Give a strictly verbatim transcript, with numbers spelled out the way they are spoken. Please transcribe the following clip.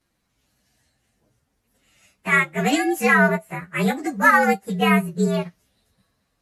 Так, говорил не жаловаться, а я буду баловать тебя, Сбер.